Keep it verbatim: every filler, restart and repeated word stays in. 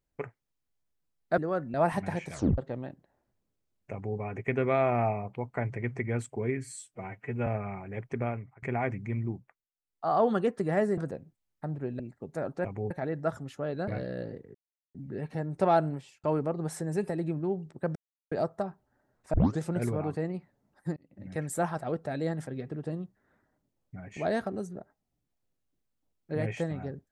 قبل ولا ولا حتى حتى ماشي في يا عم. السوبر كمان. طب وبعد كده بقى اتوقع انت جبت جهاز كويس بعد كده، لعبت بقى معاك العادي الجيم لوب. اه اول ما جبت جهازي ابدا، الحمد لله كنت قلت طب لك عليه الضخم شويه ده، وبعد- آه، كان طبعا مش قوي برضه، بس نزلت عليه جيم لوب وكان بيقطع. فالتليفونكس حلو يا برضه عم. تاني. كان ماشي. الصراحه اتعودت عليه يعني، فرجعت له تاني. ماشي. وبعدها خلاص بقى رجعت ماشي تاني تمام. كده.